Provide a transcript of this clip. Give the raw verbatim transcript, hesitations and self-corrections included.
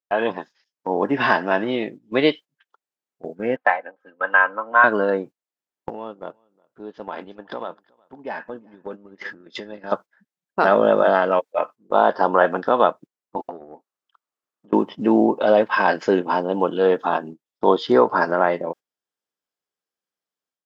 แล้วเนี่ยครับโอ้โฮที่ผ่านมานี่ไม่ได้โอ้โฮไม่ได้แตะหนังสือมานานมากๆเลยเพราะว่าแบบคือสมัยนี้มันก็แบบทุกอย่างก็อยู่บนมือถือใช่ไหมครับแล้วค่ะเวลาเราแบบว่าทำอะไรมันก็แบบโอ้โฮดูดูอะไรผ่านสื่อผ่านอะไรหมดเลยผ่าน social ผ่านอะไรแต่